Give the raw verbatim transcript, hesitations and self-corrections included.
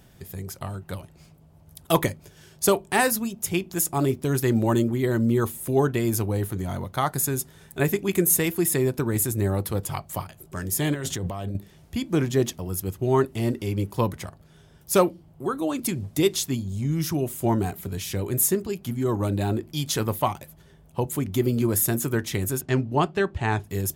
Things are going. Okay, so as we tape this on a Thursday morning, we are a mere four days away from the Iowa caucuses, and I think we can safely say that the race is narrowed to a top five: Bernie Sanders, Joe Biden, Pete Buttigieg, Elizabeth Warren, and Amy Klobuchar. So we're going to ditch the usual format for this show and simply give you a rundown of each of the five, hopefully giving you a sense of their chances and what their path is